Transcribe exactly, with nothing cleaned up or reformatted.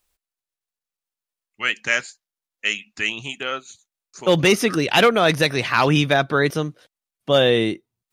Wait, that's a thing he does? Well, basically, I don't know exactly how he evaporates them, but